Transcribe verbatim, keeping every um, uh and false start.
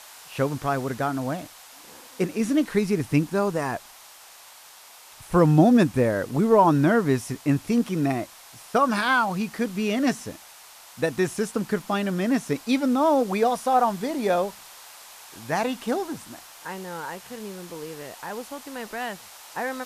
Chauvin probably would have gotten away. And isn't it crazy to think, though, that for a moment there, we were all nervous in thinking that somehow he could be innocent, that this system could find him innocent, even though we all saw it on video that he killed this man. I know. I couldn't even believe it. I was holding my breath. I remember